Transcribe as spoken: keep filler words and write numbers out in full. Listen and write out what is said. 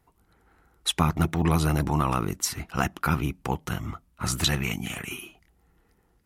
Spát na podlaze nebo na lavici, lepkavý potem a zdřevěnělý.